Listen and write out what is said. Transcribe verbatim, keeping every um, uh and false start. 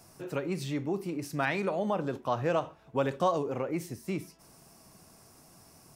رئيس جيبوتي إسماعيل عمر للقاهرة ولقائه الرئيس السيسي.